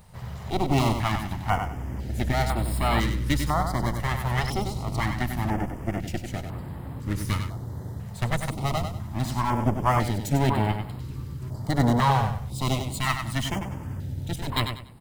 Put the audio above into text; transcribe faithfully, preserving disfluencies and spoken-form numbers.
It'll be okay for the paddock. If the grass was, say, this high, so we're three or four inches, I'd say definitely a little bit of chip shot with that. So what's the pattern? This one a little bit grazing, two again. Get in the nine, set in south position, just like that.